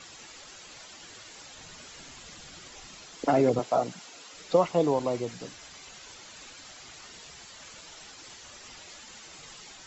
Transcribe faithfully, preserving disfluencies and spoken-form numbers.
ايوه ده فعلا. بس هو حلو والله جدا.